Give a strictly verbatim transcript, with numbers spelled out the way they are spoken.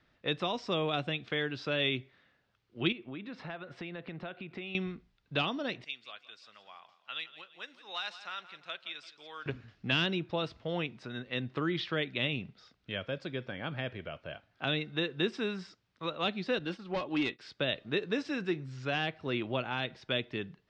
It's also, I think, fair to say we we just haven't seen a Kentucky team dominate teams like this in a while. I mean, when, when's the last time Kentucky has scored ninety-plus points in, in three straight games? Yeah, that's a good thing. I'm happy about that. I mean, th- this is, like you said, this is what we expect. Th- this is exactly what I expected